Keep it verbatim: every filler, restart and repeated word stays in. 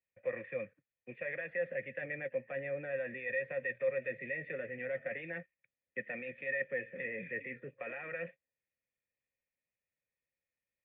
corrupción. Muchas gracias. Aquí también me acompaña una de las lideresas de Torres del Silencio, la señora Karina, que también quiere pues eh, decir sus palabras.